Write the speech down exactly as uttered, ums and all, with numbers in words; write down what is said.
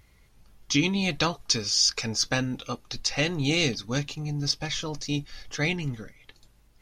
Junior doctors can spend up to ten years working in the specialty training grade.